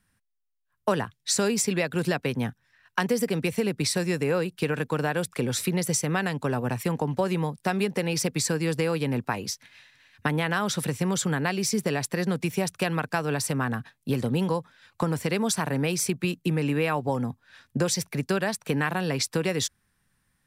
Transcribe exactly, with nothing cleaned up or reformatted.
Hola, soy Silvia Cruz La Peña. Antes de que empiece el episodio de hoy, quiero recordaros que los fines de semana, en colaboración con Podimo, también tenéis episodios de Hoy en el País. Mañana os ofrecemos un análisis de las tres noticias que han marcado la semana y el domingo conoceremos a Remei Sipi y Melibea Obono, dos escritoras que narran la historia de su